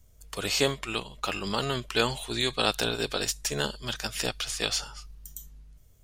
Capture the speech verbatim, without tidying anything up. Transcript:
Por ejemplo, Carlomagno empleó a un judío para traer de Palestina mercancías preciosas.